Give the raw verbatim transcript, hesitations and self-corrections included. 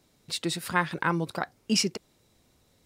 tussen vraag en aanbod qua I C T